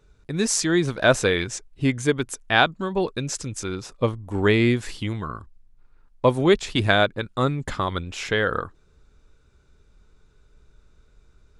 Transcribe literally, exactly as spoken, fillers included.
In this series of essays, he exhibits admirable instances of grave humor, of which he had an uncommon share.